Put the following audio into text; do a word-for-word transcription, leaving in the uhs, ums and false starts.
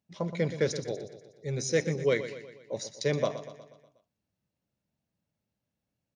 Pumpkin Festival in the second week of September.